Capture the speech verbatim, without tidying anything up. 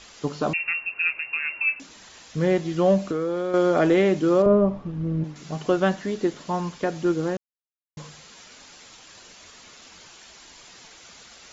Donc ça. Mais disons que, allez, dehors, entre vingt-huit et trente-quatre degrés.